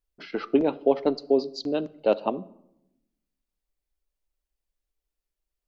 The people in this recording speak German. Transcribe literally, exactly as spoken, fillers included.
Springer-Vorstandsvorsitzenden Peter Tamm.